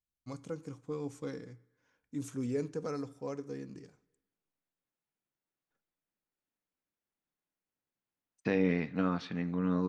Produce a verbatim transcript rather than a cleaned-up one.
muestran que el juego fue influyente para los jugadores de hoy en día. Sí, no, sin ninguna